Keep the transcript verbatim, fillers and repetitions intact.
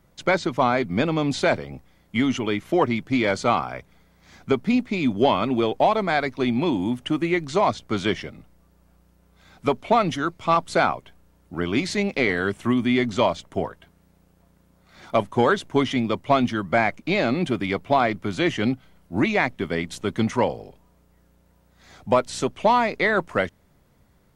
specified minimum setting, usually forty P S I, the P P one will automatically move to the exhaust position. The plunger pops out, releasing air through the exhaust port. Of course, pushing the plunger back into the applied position reactivates the control. But supply air pressure